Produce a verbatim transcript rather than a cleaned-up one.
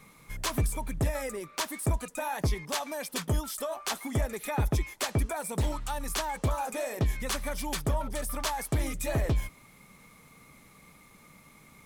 Пофиг сколько денег, пофиг сколько тачек, главное, что был, что охуенный хавчик. Как тебя зовут, они знают, поверь. Я захожу в дом, дверь срываю с петель.